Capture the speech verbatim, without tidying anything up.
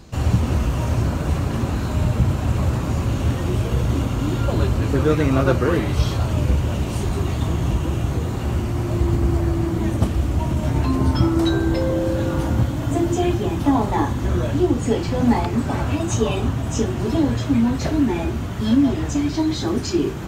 They're building another bridge.